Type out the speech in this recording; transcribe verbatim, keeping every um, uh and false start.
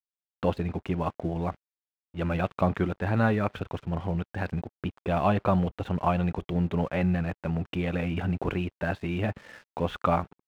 tosi niin kuin kiva kuulla. Ja mä jatkan kyllä tehdä nämä jaksot, koska mä oon halunnut tehdä niin kuin pitkää aikaa, mutta se on aina niin kuin tuntunut ennen, että mun kieli ei ihan niin kuin riittää siihen, koska